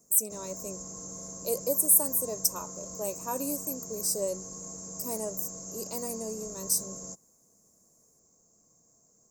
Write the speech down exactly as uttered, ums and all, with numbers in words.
You know, I think it, it's a sensitive topic. Like, how do you think we should kind of, and I know you mentioned